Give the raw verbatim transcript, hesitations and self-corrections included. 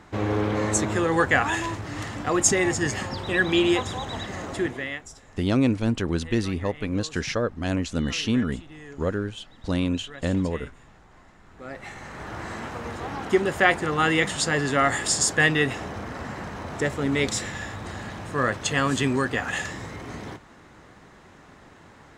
It's a killer workout. I would say this is intermediate to advanced. The young inventor was busy helping Mister Sharp manage the machinery, rudders, planes, and motor. But given the fact that a lot of the exercises are suspended, definitely makes for a challenging workout.